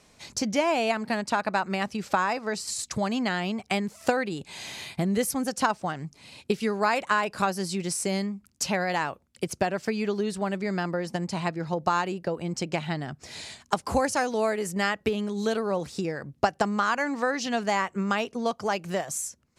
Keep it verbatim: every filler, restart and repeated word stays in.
Today, I'm going to talk about Matthew five, verses twenty-nine and thirty. And this one's a tough one. If your right eye causes you to sin, tear it out. It's better for you to lose one of your members than to have your whole body go into Gehenna. Of course, our Lord is not being literal here, but the modern version of that might look like this.